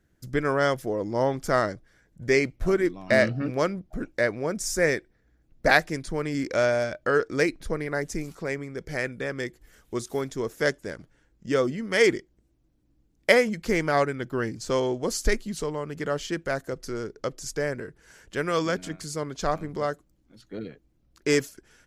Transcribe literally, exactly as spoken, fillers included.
It's been around for a long time. They put it at mm-hmm. one at one cent back in twenty uh er, late twenty nineteen, claiming the pandemic was going to affect them. Yo, you made it, and you came out in the green. So what's take you so long to get our shit back up to up to standard? General Electric yeah. is on the chopping block. That's good. If